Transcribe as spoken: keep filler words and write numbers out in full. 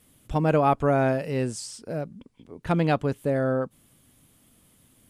Palmetto Opera is uh, coming up with their